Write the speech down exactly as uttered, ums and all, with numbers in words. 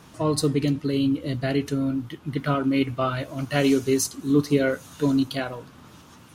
Also began playing a baritone guitar made by Ontario-based luthier Tony Carroll.